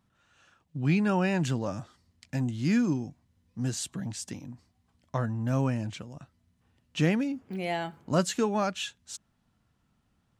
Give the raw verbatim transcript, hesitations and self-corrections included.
We know Angela, and you, Miss Springsteen, are no Angela. Jamie? Yeah. Let's go watch